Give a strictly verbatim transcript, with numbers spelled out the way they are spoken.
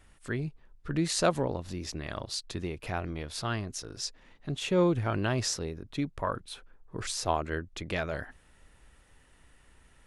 Free produced several of these nails to the Academy of Sciences and showed how nicely the two parts were soldered together.